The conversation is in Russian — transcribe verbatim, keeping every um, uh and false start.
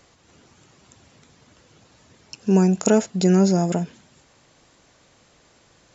майнкрафт динозавра